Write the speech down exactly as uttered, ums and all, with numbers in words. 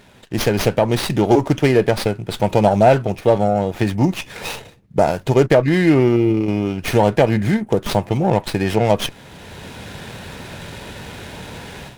Et ça, ça permet aussi de recôtoyer la personne. Parce qu'en temps normal, bon, tu vois, avant Facebook, bah, t'aurais perdu, euh, tu l'aurais perdu de vue, quoi, tout simplement, alors que c'est des gens absolument